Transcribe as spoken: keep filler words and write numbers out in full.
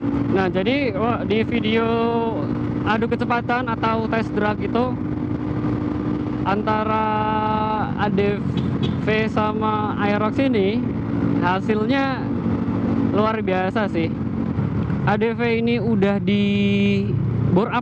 Nah, jadi di video adu kecepatan atau test drag itu antara A D V sama Aerox ini hasilnya luar biasa sih. A D V ini udah di bore up